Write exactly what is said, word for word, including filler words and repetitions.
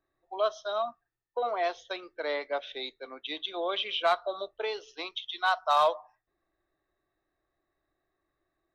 população, com essa entrega feita no dia de hoje, já como presente de Natal